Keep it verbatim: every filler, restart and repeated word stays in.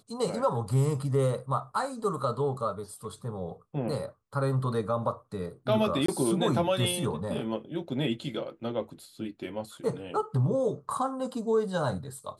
ね、はい。今も現役で、まあ、アイドルかどうかは別としても、うん。ね、タレントで頑張っているから、頑張ってよくね、たすごいですよまにね、ね。まあ、よくね、息が長く続いてますよえ、だね。ってもう還暦超えじゃないですか。